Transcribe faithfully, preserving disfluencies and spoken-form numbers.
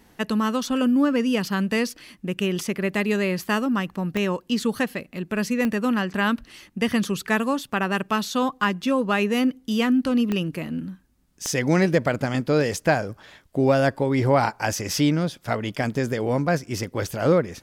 ha tomado solo nueve días antes de que el secretario de Estado, Mike Pompeo, y su jefe, el presidente Donald Trump, dejen sus cargos para dar paso a Joe Biden y Antony Blinken. Según el Departamento de Estado, Cuba da cobijo a asesinos, fabricantes de bombas y secuestradores.